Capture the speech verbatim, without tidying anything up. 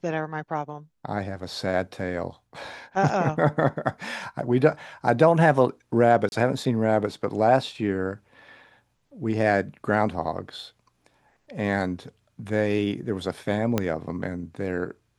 that are my problem? I have a sad tale. Uh-oh. we don't, I don't have a, rabbits. I haven't seen rabbits, but last year we had groundhogs, and they there was a family of them, and they're